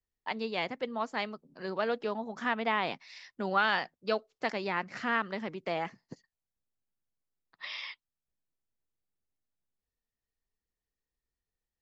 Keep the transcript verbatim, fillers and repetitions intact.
อันใหญ่ๆถ้าเป็นมอไซค์หรือว่ารถยนต์ก็คงข้ามไม่ได้อะหนูว่ายกจักรยานข้ามเลยค่ะพี่แต่